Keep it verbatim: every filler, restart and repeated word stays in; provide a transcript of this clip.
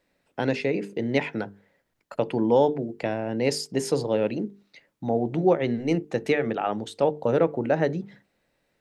انا شايف ان احنا كطلاب وكناس لسه صغيرين، موضوع ان انت تعمل على مستوى القاهرة كلها دي